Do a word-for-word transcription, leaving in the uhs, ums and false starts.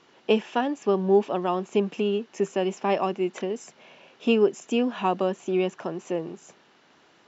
if funds were moved around simply to satisfy auditors he would still harbour serious concerns